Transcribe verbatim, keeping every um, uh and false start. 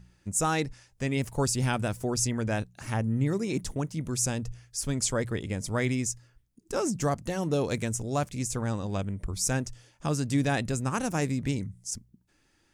inside. Then, of course, you have that four-seamer that had nearly a twenty percent swing strike rate against righties. It does drop down, though, against lefties to around eleven percent. How does it do that? It does not have I V B.